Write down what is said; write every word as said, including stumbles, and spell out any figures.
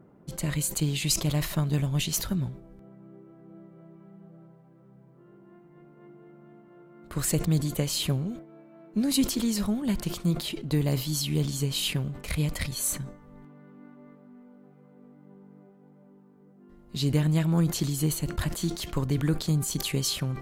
à rester jusqu'à la fin de l'enregistrement. Pour cette méditation, nous utiliserons la technique de la visualisation créatrice. J'ai dernièrement utilisé cette pratique pour débloquer une situation